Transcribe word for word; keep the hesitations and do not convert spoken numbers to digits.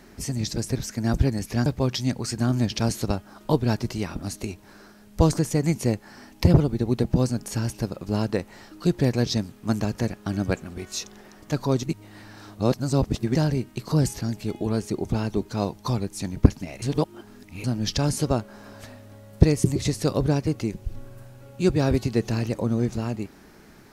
Predsjedništvo Srpske napredne stranke počinje u sedamnaest časova obratiti javnosti. Posle sednice trebalo bi da bude poznat sastav vlade koji predlaže mandatar Ana Brnabić. Također, odnosno za opitivali i koje stranke ulaze u vladu kao koalicioni partneri. U sedamnaest časova predsjednik će se obratiti i objaviti detalje o novoj vladi.